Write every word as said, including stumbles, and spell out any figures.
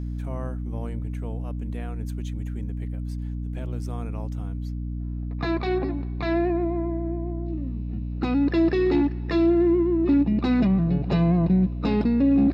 guitar volume control up and down and switching between the pickups. The pedal is on at all times.